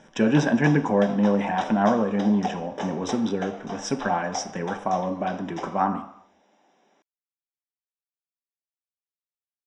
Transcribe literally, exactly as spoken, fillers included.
Judges entered the court nearly half an hour later than usual, and it was observed with surprise that they were followed by the Duke of Omni.